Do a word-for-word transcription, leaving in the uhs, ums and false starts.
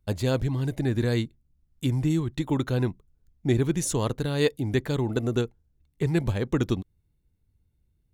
രാജ്യാഭിമാനത്തിനെതിരായി ഇന്ത്യയെ ഒറ്റിക്കൊടുക്കാനും നിരവധി സ്വാർത്ഥരായ ഇന്ത്യക്കാർ ഉണ്ടെന്നത് എന്നെ ഭയപ്പെടുത്തുന്നു.